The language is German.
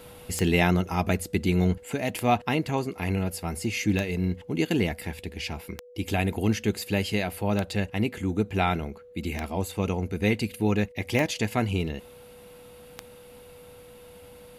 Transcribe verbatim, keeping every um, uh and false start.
Lern- und Arbeitsbedingungen für etwa eintausendeinhundertzwanzig SchülerInnen und ihre Lehrkräfte geschaffen. Die kleine Grundstücksfläche erforderte eine kluge Planung. Wie die Herausforderung bewältigt wurde, erklärt Stefan Hähnel.